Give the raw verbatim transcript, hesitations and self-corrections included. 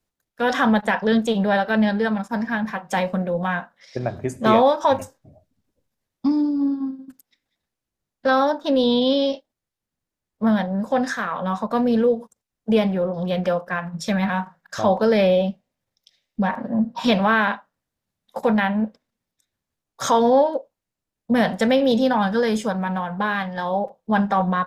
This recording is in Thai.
ก็ทำมาจากเรื่องจริงด้วยแล้วก็เนื้อเรื่องมันค่อนข้างทัดใจคนดูมากเป็นหนังคริสเตีแล้วยนพออืมแล้วทีนี้เหมือนคนข่าวเนาะเขาก็มีลูกเรียนอยู่โรงเรียนเดียวกันใช่ไหมคะเขาก็ครับเลยเหมือนเห็นว่าคนนั้นเขาเหมือนจะไม่มีที่นอนก็เลยชวนมานอนบ้านแล้ววันต่อมา